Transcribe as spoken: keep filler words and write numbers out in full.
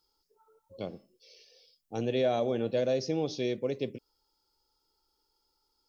Claro. Andrea, bueno, te agradecemos eh, por este